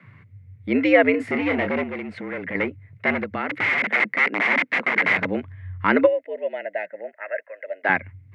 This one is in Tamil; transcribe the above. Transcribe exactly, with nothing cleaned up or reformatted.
இந்தியாவின் சிறிய நகரங்களின் சூழல்களை தனது பார்வையாளர்களுக்கு நகர்த்தக்கூடியதாகவும் அனுபவபூர்வமானதாகவும் அவர் கொண்டு வந்தார்.